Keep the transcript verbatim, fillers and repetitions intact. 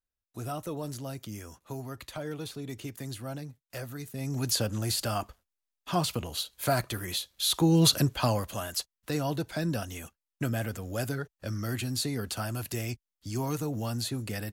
Without the ones like you, who work tirelessly to keep things running, everything would suddenly stop. Hospitals, factories, schools, and power plants, they all depend on you. No matter the weather, emergency, or time of day, you're the ones who get it